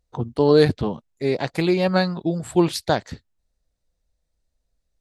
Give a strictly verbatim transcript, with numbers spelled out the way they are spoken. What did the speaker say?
con todo esto. Eh, ¿a qué le llaman un full stack?